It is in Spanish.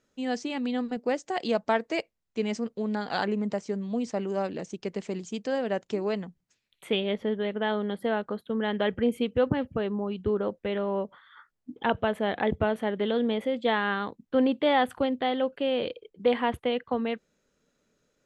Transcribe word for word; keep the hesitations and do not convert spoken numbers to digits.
Y así a mí no me cuesta y aparte tienes un- una alimentación muy saludable, así que te felicito, de verdad que bueno. Sí, eso es verdad, uno se va acostumbrando. Al principio me fue muy duro, pero a pasar, al pasar de los meses ya tú ni te das cuenta de lo que dejaste de comer.